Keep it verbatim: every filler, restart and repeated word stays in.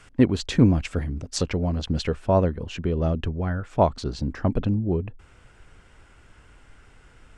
It was too much for him that such a one as Mister Fothergill should be allowed to wire foxes in Trumpeton Wood.